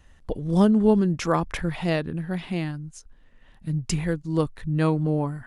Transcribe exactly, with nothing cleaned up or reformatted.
But one woman dropped her head in her hands and dared look no more.